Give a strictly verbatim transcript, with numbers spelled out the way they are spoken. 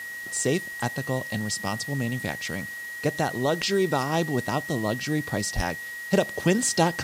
Safe, ethical, and responsible manufacturing. Get that luxury vibe without the luxury price tag. Hit up quince dot